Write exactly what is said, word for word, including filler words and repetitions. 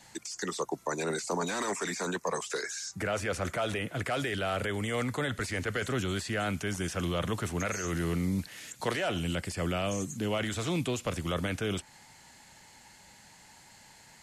que nos acompañan en esta mañana. Un feliz año para ustedes. Gracias, alcalde. Alcalde, la reunión con el presidente Petro, yo decía antes de saludarlo que fue una reunión cordial en la que se ha hablado de varios asuntos, particularmente de los